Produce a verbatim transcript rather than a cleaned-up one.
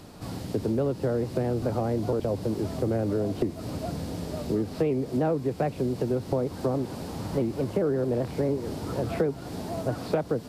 that the military stands behind Boris Yeltsin as commander-in-chief. We've seen no defection to this point from the Interior Ministry uh, troops, uh, separate